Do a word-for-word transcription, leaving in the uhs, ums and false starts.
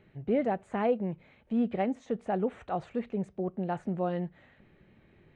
Bilder zeigen, wie Grenzschützer Luft aus Flüchtlingsbooten lassen wollen.